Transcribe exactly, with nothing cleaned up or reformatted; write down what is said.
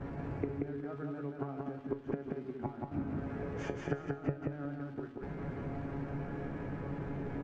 Their governmental process is steadily declining.